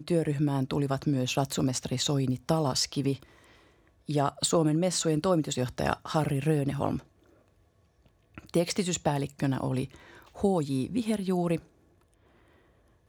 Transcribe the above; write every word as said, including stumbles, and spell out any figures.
Työryhmään tulivat myös ratsumestari Soini Talaskivi ja Suomen messujen toimitusjohtaja Harri Röneholm. Tekstityspäällikkönä oli H J Viherjuuri.